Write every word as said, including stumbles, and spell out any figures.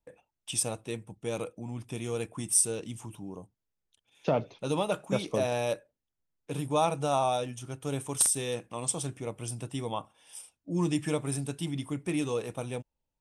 ci sarà tempo per un ulteriore quiz in futuro. Certo, La domanda ti qui ascolto. è- riguarda il giocatore forse, no, non so se è il più rappresentativo, ma uno dei più rappresentativi di quel periodo e parliamo